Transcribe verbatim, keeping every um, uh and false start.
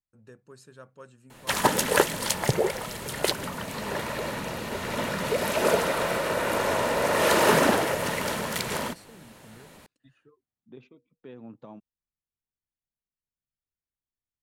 Depois você já pode vir com a... Deixa eu, deixa eu te perguntar um